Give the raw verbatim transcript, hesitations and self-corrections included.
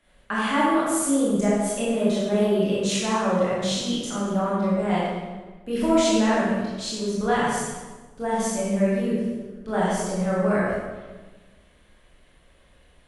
I have not seen death's image laid in shroud and sheet on yonder bed. Before she married, she was blessed, blessed in her youth, blessed in her worth.